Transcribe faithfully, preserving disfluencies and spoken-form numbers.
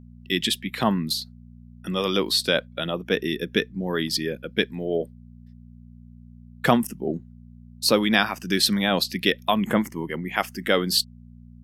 it just becomes another little step, another bit, a bit more easier, a bit more comfortable. So we now have to do something else to get uncomfortable again. We have to go and